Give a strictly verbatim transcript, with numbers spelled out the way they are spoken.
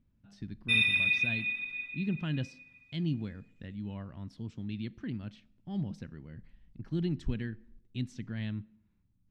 to the growth of our site. You can find us anywhere that you are on social media, pretty much almost everywhere, including Twitter, Instagram,